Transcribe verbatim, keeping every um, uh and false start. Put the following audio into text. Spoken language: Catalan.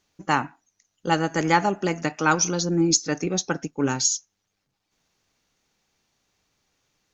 la detallada al plec de clàusules administratives particulars.